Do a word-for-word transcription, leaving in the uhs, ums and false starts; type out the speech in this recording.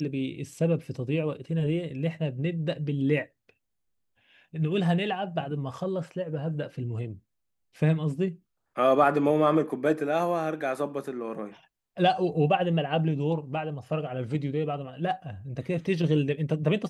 اللي بي السبب في تضييع وقتنا دي اللي احنا بنبدأ باللعب، نقول هنلعب بعد ما اخلص لعبة هبدأ في المهم. فاهم قصدي؟ اه، بعد ما اقوم اعمل كوبايه القهوه هرجع اظبط اللي ورايا. لا و- وبعد ما العب لي دور، بعد ما اتفرج على الفيديو ده، بعد ما لا انت كده بتشغل انت. طب انت